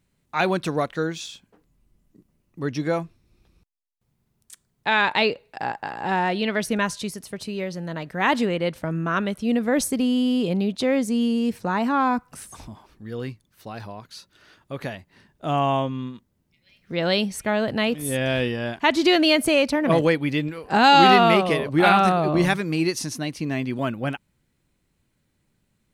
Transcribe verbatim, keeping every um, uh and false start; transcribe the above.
I went to Rutgers. Where'd you go? Uh, I uh, uh, University of Massachusetts for two years, and then I graduated from Monmouth University in New Jersey. Fly Hawks. Oh, really? Fly Hawks? Okay. Um, really? Scarlet Knights? Yeah, yeah. How'd you do in the N C double A tournament? Oh, wait, we didn't. Oh, we didn't make it. We, oh. I don't think, we haven't made it since nineteen ninety-one. When